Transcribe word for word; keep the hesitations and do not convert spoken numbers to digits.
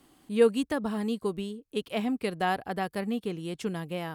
یوگیتا بہانی کو بھی ایک اہم کردار ادا کرنے کے لیے چنا گیا ۔